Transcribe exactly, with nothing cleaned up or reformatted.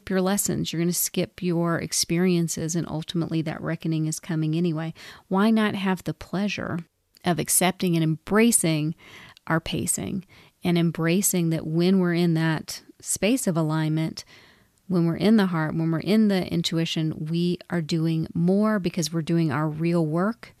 your lessons. You're going to skip your experiences, and ultimately that reckoning is coming anyway. Why not have the pleasure of accepting and embracing our pacing and embracing that when we're in that space of alignment, when we're in the heart, when we're in the intuition, we are doing more because we're doing our real work